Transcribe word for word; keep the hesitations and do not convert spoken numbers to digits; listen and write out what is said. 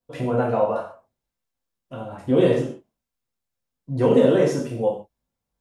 苹果蛋糕吧？呃，有点有点类似苹果